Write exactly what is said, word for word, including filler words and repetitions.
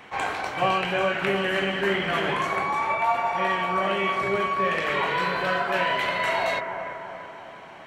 Vaughn Miller Junior in the green helmet. And Ronnie Swifte in the dark red.